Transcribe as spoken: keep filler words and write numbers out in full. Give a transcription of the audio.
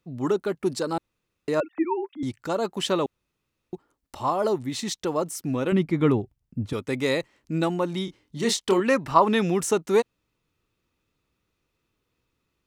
ಬುಡಕಟ್ಟು ಜನಾಂಗದವ್ರ್ ತಯಾರ್ಸಿರೋ ಈ ಕರಕುಶಲ ವಸ್ತುಗಳು ಭಾಳ ವಿಶಿಷ್ಟವಾದ್ ಸ್ಮರಣಿಕೆಗಳು, ಜೊತೆಗೆ ನಮ್ಮಲ್ಲಿ ಎಷ್ಟೊಳ್ಳೆ ಭಾವ್ನೆ ಮೂಡ್ಸತ್ವೆ.